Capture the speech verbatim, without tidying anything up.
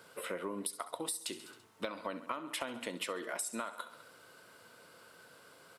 of the room's acoustic than when I'm trying to enjoy a snack.